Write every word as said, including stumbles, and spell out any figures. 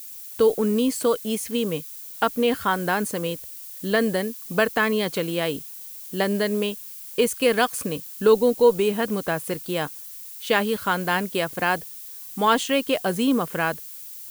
तो उन्नीस सौ ईस्वी में अपने ख़ानदान समेत लंदन बरतानिया चली आई। लंदन में इसके रक़्स ने लोगों को बेहद मुतासिर किया। शाही ख़ानदान के अफ़राद, मुआशरे के अज़ीम अफ़राद